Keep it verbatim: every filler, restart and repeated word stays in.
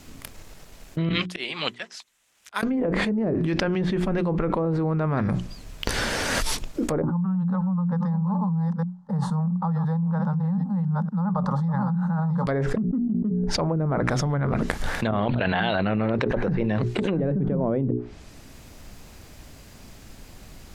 Mm, sí, muchas. Ah, mira, qué genial. Yo también soy fan de comprar cosas de segunda mano. Por ejemplo, el micrófono que tengo con él es un Audio Técnica también y no me patrocinan, que parezca. Son buena marca, son buena marca. No, para nada, no, no, no te patrocinan. Ya lo he escuchado como veinte.